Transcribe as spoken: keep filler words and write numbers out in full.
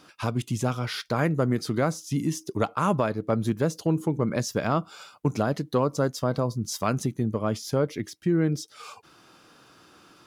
habe ich die Sarah Stein bei mir zu Gast. Sie ist oder arbeitet beim Südwestrundfunk, beim S W R und leitet dort seit zwanzig zwanzig den Bereich Search Experience.